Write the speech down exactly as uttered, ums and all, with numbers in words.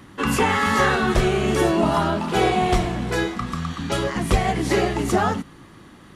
Town is walking. I said it's really talk.